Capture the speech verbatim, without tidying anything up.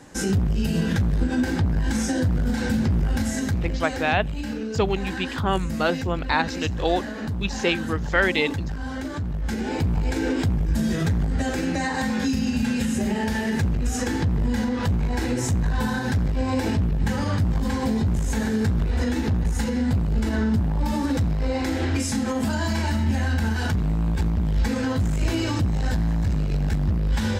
things like that. So when you become Muslim as an adult, we say reverted.